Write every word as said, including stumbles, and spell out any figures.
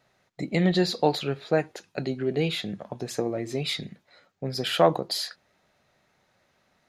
The images also reflect a degradation of the civilization once the Shoggoths